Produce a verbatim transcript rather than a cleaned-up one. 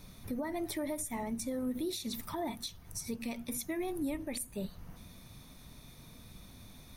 He went through his seven-year revision of college to get experience in university.